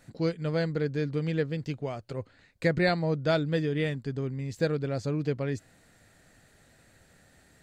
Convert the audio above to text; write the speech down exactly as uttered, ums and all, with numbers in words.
novembre del duemilaventiquattro, che apriamo dal Medio Oriente, dove il Ministero della Salute palestinese